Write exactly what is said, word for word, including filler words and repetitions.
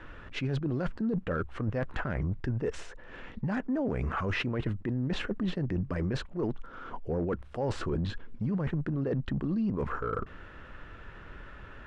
She has been left in the dark from that time to this, not knowing how she might have been misrepresented by Miss Gwilt, or what falsehoods you might have been led to believe of her.